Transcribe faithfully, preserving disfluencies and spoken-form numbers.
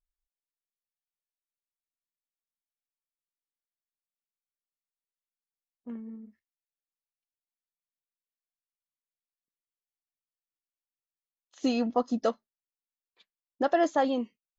Mm, sí, un poquito. No, pero está bien.